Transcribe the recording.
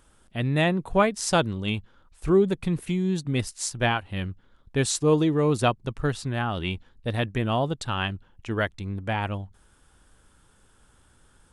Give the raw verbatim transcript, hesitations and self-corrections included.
And then, quite suddenly, through the confused mists about him, there slowly rose up the personality that had been all the time directing the battle.